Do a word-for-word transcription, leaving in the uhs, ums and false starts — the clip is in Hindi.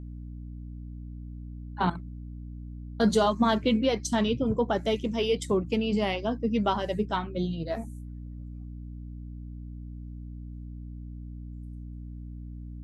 हाँ, और जॉब मार्केट भी अच्छा नहीं, तो उनको पता है कि भाई ये छोड़ के नहीं जाएगा क्योंकि बाहर अभी काम मिल नहीं रहा है।